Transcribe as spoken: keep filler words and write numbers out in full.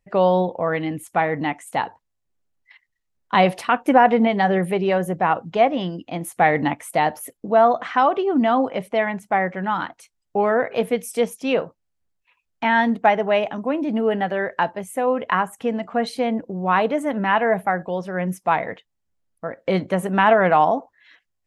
goal or an inspired next step. I've talked about it in other videos about getting inspired next steps. Well, how do you know if they're inspired or not, or if it's just you? And by the way, I'm going to do another episode asking the question, why does it matter if our goals are inspired? Or it doesn't matter at all?